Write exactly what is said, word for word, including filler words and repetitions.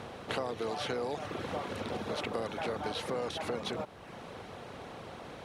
Carville's Hill, just about to jump his first fencing.